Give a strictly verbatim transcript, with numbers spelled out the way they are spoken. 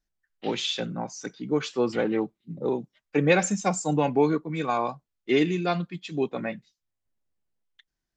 Poxa, nossa, que gostoso, velho. Eu, eu- primeira sensação do hambúrguer eu comi lá, ó. Ele lá no Pitbull também.